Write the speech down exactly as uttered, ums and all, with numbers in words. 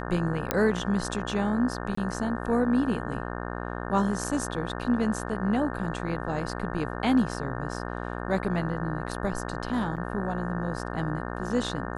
Bingley urged Mister Jones being sent for immediately, while his sisters, convinced that no country advice could be of any service, recommended an express to town for one of the most eminent physicians.